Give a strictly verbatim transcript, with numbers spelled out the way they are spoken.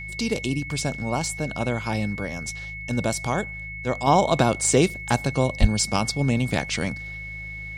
fifty to eighty percent less than other high-end brands. And the best part? They're all about safe, ethical, and responsible manufacturing.